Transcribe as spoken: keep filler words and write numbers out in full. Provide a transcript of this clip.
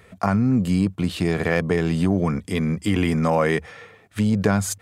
angebliche Rebellion in Illinois, wie das